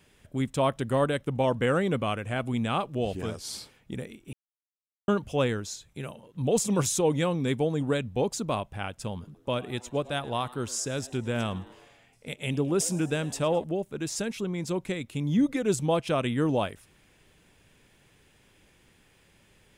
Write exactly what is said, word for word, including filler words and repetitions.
We've talked to Gardek the Barbarian about it, have we not, Wolf? Yes. You know, current players, you know, most of them are so young, they've only read books about Pat Tillman, but it's what that locker says to them. And to listen to them tell it, Wolf, it essentially means, okay, can you get as much out of your life